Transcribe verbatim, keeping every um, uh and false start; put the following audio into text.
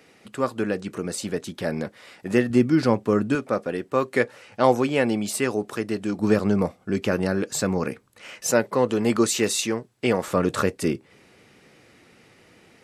Victoire de la diplomatie vaticane. Dès le début, Jean-Paul deux, pape à l'époque, a envoyé un émissaire auprès des deux gouvernements, le cardinal Samoré. Cinq ans de négociations et enfin le traité.